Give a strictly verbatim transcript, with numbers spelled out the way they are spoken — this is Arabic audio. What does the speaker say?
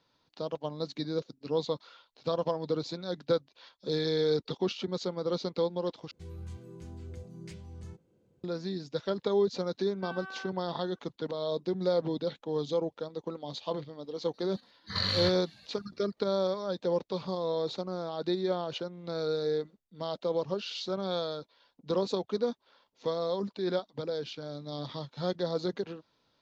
تتعرف على ناس جديدة في الدراسة، تتعرف على مدرسين أجدد، إيه، تخش مثلا مدرسة أنت أول مرة تخش لذيذ. دخلت أول سنتين ما عملتش فيهم أي حاجة، كنت بقضيهم لعب وضحك وهزار والكلام ده كله مع أصحابي في المدرسة وكده. إيه، السنة التالتة اعتبرتها سنة عادية عشان آه، ما اعتبرهاش سنة دراسة وكده. فقلت لا بلاش، أنا ه- هاجي هذاكر